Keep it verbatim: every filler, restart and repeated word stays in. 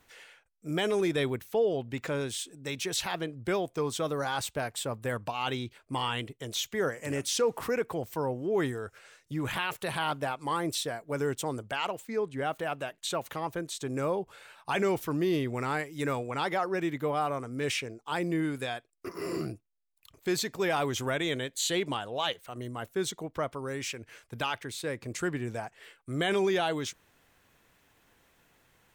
mentally they would fold because they just haven't built those other aspects of their body, mind, and spirit. And yeah. it's so critical for a warrior. You have to have that mindset, whether it's on the battlefield, you have to have that self-confidence to know. I know for me, when I, you know, when I got ready to go out on a mission, I knew that physically I was ready, and it saved my life. I mean, my physical preparation, the doctors say, contributed to that. Mentally, I was